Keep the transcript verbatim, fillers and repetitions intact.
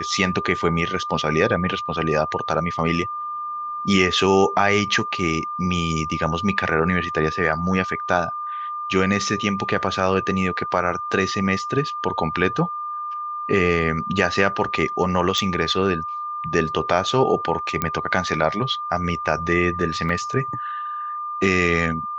siento que fue mi responsabilidad, era mi responsabilidad aportar a mi familia. Y eso ha hecho que mi, digamos, mi carrera universitaria se vea muy afectada. Yo en este tiempo que ha pasado he tenido que parar tres semestres por completo, eh, ya sea porque o no los ingreso del, del totazo o porque me toca cancelarlos a mitad de- del semestre. Eh,